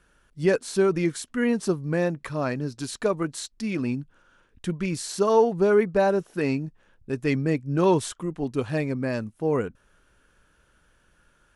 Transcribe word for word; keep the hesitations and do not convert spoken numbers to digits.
Yet, sir, the experience of mankind has discovered stealing to be so very bad a thing that they make no scruple to hang a man for it.